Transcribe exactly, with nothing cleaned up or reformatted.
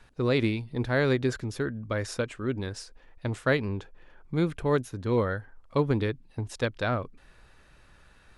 The lady, entirely disconcerted by such rudeness, and frightened, moved towards the door, opened it, and stepped out.